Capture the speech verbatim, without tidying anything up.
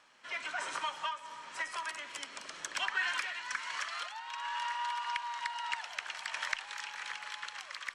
Du fascisme en France, c'est sauver des vies. On peut les